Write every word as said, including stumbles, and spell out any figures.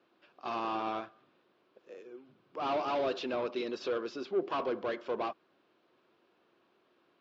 Uh, I'll, I'll let you know at the end of services. We'll probably break for about